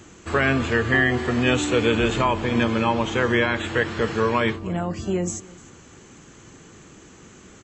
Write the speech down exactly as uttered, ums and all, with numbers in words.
Friends are hearing from this that it is helping them in almost every aspect of their life. You know, he is